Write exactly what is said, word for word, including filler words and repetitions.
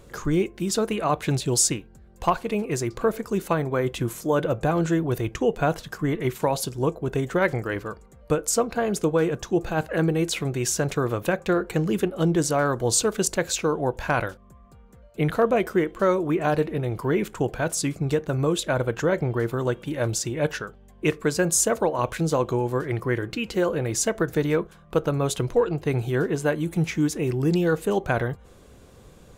create, these are the options you'll see. Pocketing is a perfectly fine way to flood a boundary with a toolpath to create a frosted look with a drag engraver. But sometimes the way a toolpath emanates from the center of a vector can leave an undesirable surface texture or pattern. In Carbide Create Pro, we added an engrave toolpath so you can get the most out of a drag engraver like the M C Etcher. It presents several options I'll go over in greater detail in a separate video, but the most important thing here is that you can choose a linear fill pattern